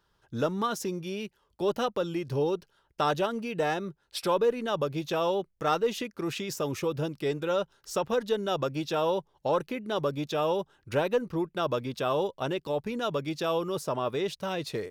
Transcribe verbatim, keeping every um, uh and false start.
લમ્માસિંગી, કોથાપલ્લી ધોધ, તાજાંગી ડેમ, સ્ટ્રોબેરીના બગીચાઓ, પ્રાદેશિક કૃષિ સંશોધન કેન્દ્ર, સફરજનના બગીચાઓ, ઓર્કિડના બગીચાઓ, ડ્રેગન ફ્રૂટના બગીચાઓ અને કોફીના બગીચાઓનો સમાવેશ થાય છે.